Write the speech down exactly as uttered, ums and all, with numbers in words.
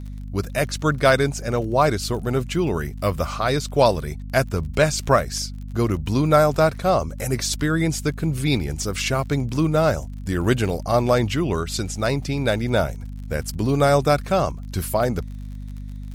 with expert guidance and a wide assortment of jewelry of the highest quality at the best price. Go to Blue Nile dot com and experience the convenience of shopping Blue Nile, the original online jeweler since nineteen ninety-nine. That's Blue Nile dot com to find the